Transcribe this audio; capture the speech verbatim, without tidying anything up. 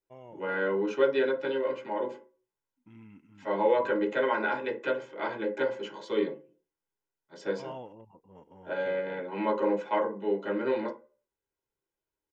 آه. و وشوية ديانات تانية بقى مش معروفة. إمم، إمم، إمم، فهو إمم. كان بيتكلم عن أهل الكهف أهل الكهف شخصيًا أساسًا. آه، آه، آه، آه، آه، آه. آآ هم كانوا في حرب وكان منهم